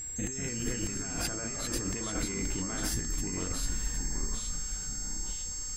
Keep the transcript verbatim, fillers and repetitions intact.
El, el tema salarial es el tema que, que más este,